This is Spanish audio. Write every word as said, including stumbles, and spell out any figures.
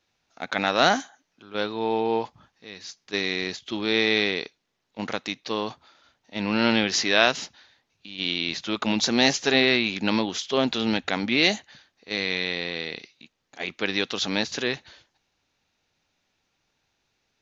a Canadá. Luego este, estuve un ratito en una universidad y estuve como un semestre y no me gustó, entonces me cambié. eh, y ahí perdí otro semestre.